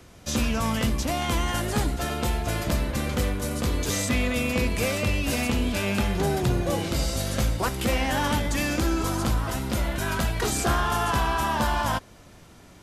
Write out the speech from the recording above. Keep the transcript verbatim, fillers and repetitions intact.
She don't intend to see me again. Oh, what can I do? 'Cause I